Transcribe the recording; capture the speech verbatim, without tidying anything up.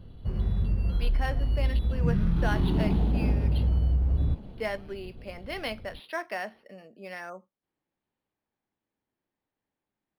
Because the Spanish flu was such a huge, deadly pandemic that struck us, and, you know,